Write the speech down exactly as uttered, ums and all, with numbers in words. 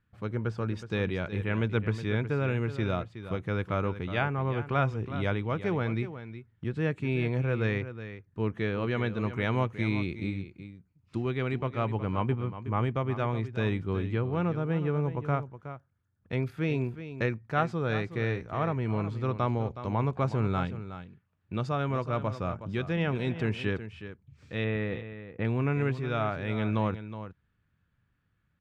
fue que empezó la histeria y realmente el presidente de la universidad fue que declaró que ya no va a haber clases. Y al igual que Wendy, yo estoy aquí en R D porque obviamente nos criamos aquí y tuve que venir para acá porque mami, mami y papi estaban histéricos. Y yo, bueno, está bien, yo vengo para acá. En fin, el caso de que ahora mismo nosotros estamos tomando clases online. No sabemos lo que va a pasar. Yo tenía un internship eh, en una universidad en el norte.